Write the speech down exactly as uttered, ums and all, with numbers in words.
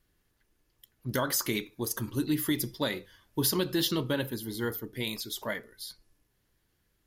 Darkscape was completely free-to-play, with some additional benefits reserved for paying subscribers.